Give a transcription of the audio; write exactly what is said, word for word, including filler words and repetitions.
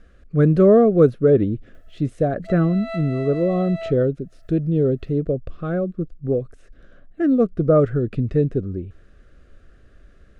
When Dora was ready, she sat down in the little armchair that stood near a table piled with books and looked about her contentedly.